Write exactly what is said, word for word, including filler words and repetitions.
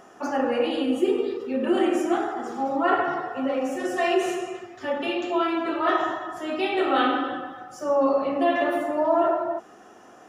are very easy. You do this one as homework in the exercise thirteen point one, second one. So in that four